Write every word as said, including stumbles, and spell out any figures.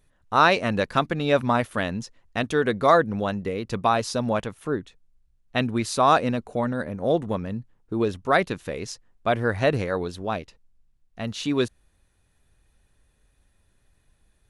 I and a company of my friends entered a garden one day to buy somewhat of fruit. And we saw in a corner an old woman who was bright of face, but her head hair was white. And she was